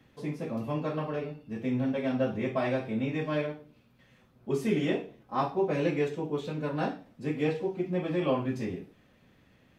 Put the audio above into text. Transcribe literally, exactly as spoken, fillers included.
सिंह से कंफर्म करना पड़ेगा ये तीन घंटे के अंदर दे पाएगा कि नहीं दे पाएगा। उसी लिए आपको पहले गेस्ट को क्वेश्चन करना है जे गेस्ट को कितने बजे लॉन्ड्री चाहिए।